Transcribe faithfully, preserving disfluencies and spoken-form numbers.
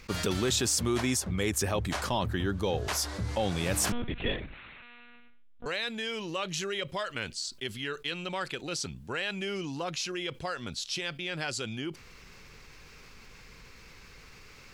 With delicious smoothies made to help you conquer your goals. Only at Smoothie King. Brand new luxury apartments. If you're in the market, listen. Brand new luxury apartments. Champion has a new...